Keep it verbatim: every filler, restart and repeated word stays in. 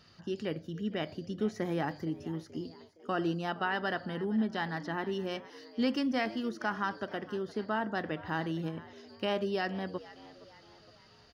एक लड़की भी बैठी थी जो सहयात्री थी उसकी। कॉलिनिया बार बार अपने रूम में जाना चाह रही है, लेकिन जैकी उसका हाथ पकड़ के उसे बार बार बैठा रही है, कह रही है आज मैं